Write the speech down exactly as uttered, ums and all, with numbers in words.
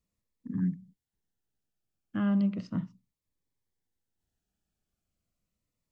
Hı. Aa, ne güzel.